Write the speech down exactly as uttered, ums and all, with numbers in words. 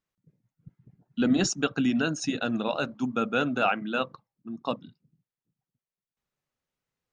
لم يسبق لنانسي أن رأت دببان عملاق من قبل.